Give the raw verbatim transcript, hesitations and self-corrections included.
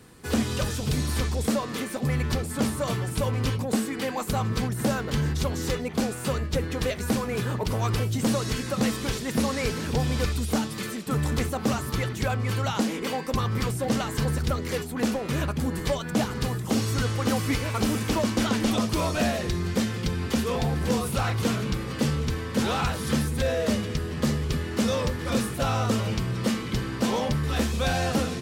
Car aujourd'hui tout se consomme, désormais les cons se somment. En somme ils nous consument et moi ça me fout le seum. J'enchaîne les consonnes, quelques vers y sonner. Encore un con qui sonne, putain est-ce que je l'ai sonné. Au milieu de tout ça, difficile de trouver sa place. Perdu à milieu de là, errant comme un pilote sans glace. Quand certains crèvent sous les ponts, à coups de vodka, d'autres groupes sous le pognon, puis à coups de contract. On commet ton Prozac, rajuster nos costards. On préfère